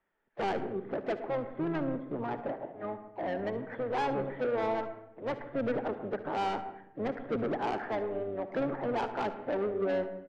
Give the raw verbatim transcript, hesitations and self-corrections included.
ستكون سمة من سمات أنه من خلال الحوار نكسب الأصدقاء، نكسب الآخرين، نقيم علاقات سوية.